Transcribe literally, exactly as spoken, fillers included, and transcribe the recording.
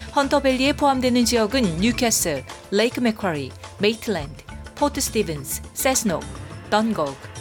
헌터밸리에 포함되는 지역은 뉴캐슬, 레이크 맥쿼리, 메이틀랜드, 포트 스티븐스, 세스녹, 던거그,